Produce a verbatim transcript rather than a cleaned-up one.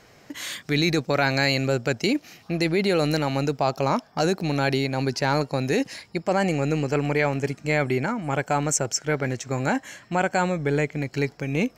வெளியிட போகிறாங்க என்பதை பற்றி இந்த வீடியோவில் வந்து நம்ம வந்து பார்க்கலாம். அதுக்கு முன்னாடி நம்ம சேனலுக்கு வந்து இப்போ தான் நீங்கள் வந்து முதல் முறையாக வந்திருக்கீங்க அப்படின்னா மறக்காமல் சப்ஸ்கிரைப் பண்ணி வச்சுக்கோங்க. மறக்காமல் பெல் ஐக்கனை கிளிக் பண்ணி